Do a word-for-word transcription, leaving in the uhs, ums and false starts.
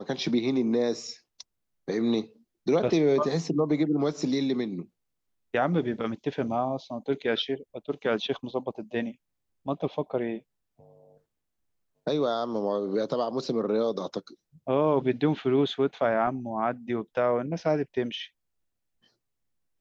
ما كانش بيهين الناس، فاهمني؟ بس دلوقتي تحس ان هو بيجيب الممثل اللي منه. يا عم بيبقى متفق معاه اصلا، تركي آل الشيخ تركي آل الشيخ مظبط الدنيا، ما انت تفكر ايه؟ ايوه يا عم، ما هو بيبقى تبع موسم الرياضه اعتقد. اه بيديهم فلوس وادفع يا عم وعدي وبتاع، والناس عادي بتمشي.